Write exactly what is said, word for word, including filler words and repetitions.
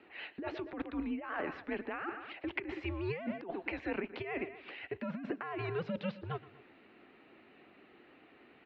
las oportunidades, ¿verdad? El crecimiento que se requiere. Entonces ahí nosotros no